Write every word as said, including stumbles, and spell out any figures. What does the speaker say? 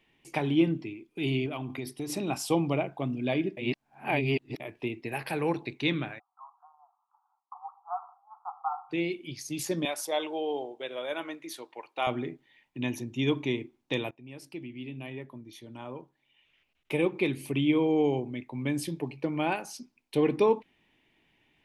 caliente, eh, aunque estés en la sombra, cuando el aire te, te, te da calor, te quema. Y sí se me hace algo verdaderamente insoportable en el sentido que te la tenías que vivir en aire acondicionado. Creo que el frío me convence un poquito más, sobre todo